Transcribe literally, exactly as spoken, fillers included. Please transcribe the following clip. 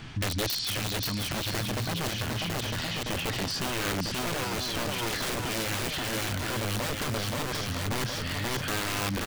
business, business on the short term. So you can see uh, the sort of